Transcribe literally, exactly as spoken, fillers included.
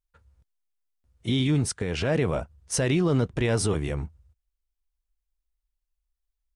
Июньское жарево царило над Приазовьем.